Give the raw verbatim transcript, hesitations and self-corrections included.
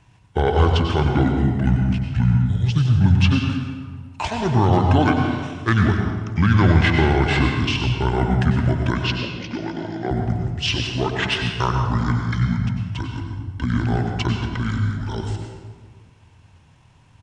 Uh, I had to kind of go all blues, blue, I wasn't even blue tick. Can't remember how I got it. Anyway, Lino and uh, I shared this, and uh, I would give him updates on what was going on, and I would be self-righteously angry, and he would take the P, and I would take the P, and he would have